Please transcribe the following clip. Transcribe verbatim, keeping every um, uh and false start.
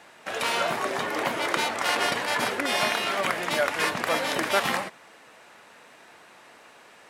C'est pas du spectacle, hein.